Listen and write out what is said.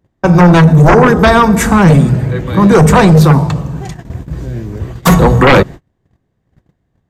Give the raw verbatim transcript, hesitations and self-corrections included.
On that glory bound train. We're going to do a train song. Don't break.